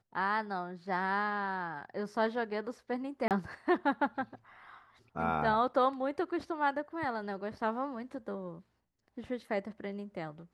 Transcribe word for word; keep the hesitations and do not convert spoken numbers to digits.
Ah, não, já. Eu só joguei do Super Nintendo. Então Ah, eu tô muito acostumada com ela, né? Eu gostava muito do Street Fighter pra Nintendo.